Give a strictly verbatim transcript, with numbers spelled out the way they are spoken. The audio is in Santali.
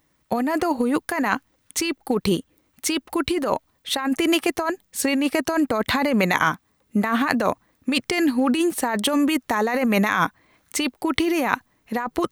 ᱚᱱᱟ ᱫᱚ ᱦᱩᱭᱩᱜ ᱠᱟᱱᱟ ᱪᱤᱯᱠᱩᱴᱷᱤ ᱾ ᱪᱤᱯᱠᱩᱴᱷᱤ ᱫᱚ ᱥᱟᱱᱛᱤᱱᱤᱠᱮᱛᱚᱱ, ᱥᱨᱤᱱᱤᱠᱮᱛᱚᱱ ᱴᱚᱴᱷᱟ ᱨᱮ ᱢᱮᱱᱟᱜᱼᱟ ᱾ ᱱᱟᱦᱟᱜ ᱫᱚ ᱢᱤᱫᱴᱟᱝ ᱦᱩᱰᱤᱧ ᱥᱟᱨᱡᱚᱢ ᱵᱤᱨ ᱛᱟᱞᱟᱨᱮ ᱢᱮᱱᱟᱜᱼᱟ ᱾ ᱪᱤᱯᱠᱩᱴᱷᱤ ᱨᱮᱭᱟᱜ ᱨᱟᱹᱯᱩᱫ